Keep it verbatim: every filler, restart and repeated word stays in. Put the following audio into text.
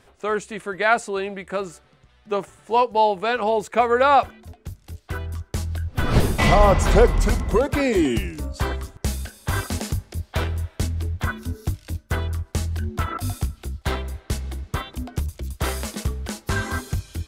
thirsty for gasoline because the float bowl vent hole's covered up. Todd's Tech Tip Quickies.